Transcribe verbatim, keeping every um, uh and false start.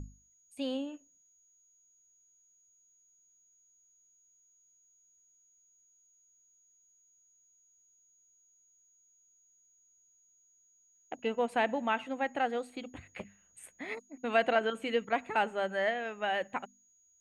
Sim, é porque que eu saiba, o macho não vai trazer os filhos pra casa. Não vai trazer os filhos pra casa, né? Vai, tá.